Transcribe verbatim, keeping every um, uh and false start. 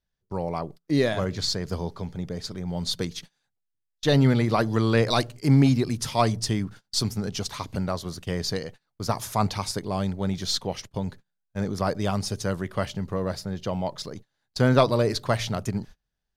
brawl out. Yeah. Where he just saved the whole company basically in one speech. Genuinely, like, relate, like immediately tied to something that just happened, as was the case here, was that fantastic line when he just squashed Punk. And it was like the answer to every question in pro wrestling is Jon Moxley. Turns out the latest question I didn't